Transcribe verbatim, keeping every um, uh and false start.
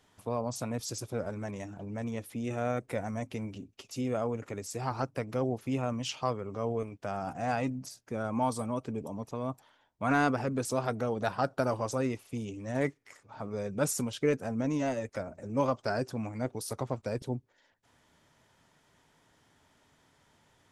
فهو مثلا نفسي أسافر ألمانيا. ألمانيا فيها كأماكن ج- كتيرة أوي للسياحة، حتى الجو فيها مش حر، الجو أنت قاعد ك- معظم الوقت بيبقى مطرة. وأنا بحب الصراحة الجو ده حتى لو هصيف فيه هناك. حب- بس مشكلة ألمانيا ك- اللغة بتاعتهم هناك والثقافة بتاعتهم.